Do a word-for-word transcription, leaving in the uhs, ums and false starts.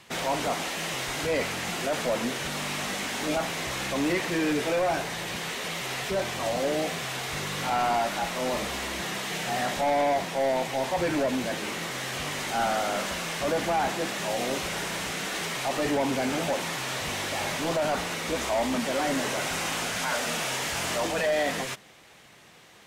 พร้อมกับเมฆและฝนนี่ครับตรงนี้คือเขาเรียกว่าเชือกเขาตาดโทนแต่พอพอพอเข้าไปรวมกันเขาเรียกว่าเชือกเขาเอาไปรวมกันทั้งหมดนู่นนะครับเชือกเขามันจะไล่มาจากทางหนองพระแดง